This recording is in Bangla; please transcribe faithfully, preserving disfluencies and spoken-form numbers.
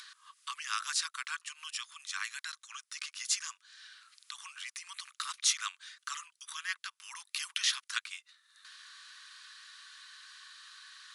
আমি আগাছা কাটার জন্য যখন জায়গাটার কোণের দিকে গেছিলাম তখন রীতিমতন কাঁপছিলাম, কারণ ওখানে একটা বড় কেউটে সাপ থাকে।